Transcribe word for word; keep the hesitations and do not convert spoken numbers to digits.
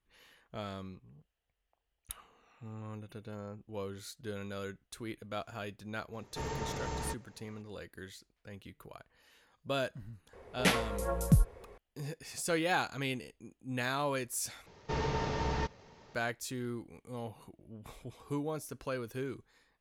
Um, da, da, da. Well, just doing another tweet about how he did not want to construct a super team in the Lakers. Thank you, Kawhi. But, um, so yeah, I mean, now it's back to, oh, who wants to play with who?